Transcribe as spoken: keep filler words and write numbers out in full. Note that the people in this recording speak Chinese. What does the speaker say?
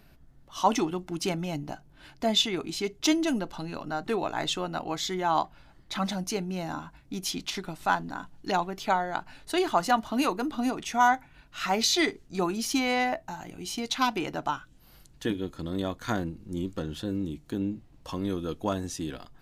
好久都不见面的。但是有一些真正的朋友呢，对我来说呢，我是要常常见面啊，一起吃个饭啊，聊个天啊。所以好像朋友跟朋友圈还是有一些呃有一些差别的吧。这个可能要看你本身你跟朋友的关系了。